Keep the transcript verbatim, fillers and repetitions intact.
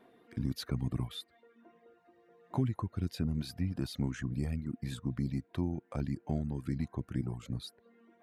ljudska modrost. Kolikokrat se nam zdi, da smo v življenju izgubili to ali ono veliko priložnost,